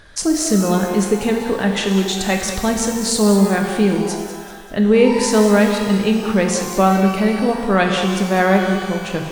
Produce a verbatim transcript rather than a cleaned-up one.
So similar is the chemical action which takes place in the soil of our fields, and we accelerate and increase it by the mechanical operations of our agriculture.